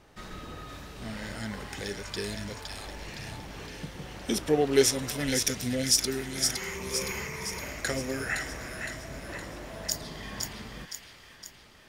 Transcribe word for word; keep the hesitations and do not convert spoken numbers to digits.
I, I never played that game, but it's probably something like that Monster uh, cover.